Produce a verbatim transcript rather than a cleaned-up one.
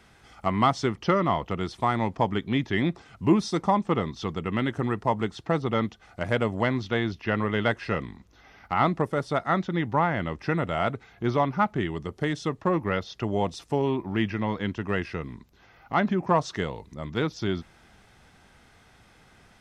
A massive turnout at his final public meeting boosts the confidence of the Dominican Republic's president ahead of Wednesday's general election. And Professor Anthony Bryan of Trinidad is unhappy with the pace of progress towards full regional integration. I'm Hugh Crossgill, and this is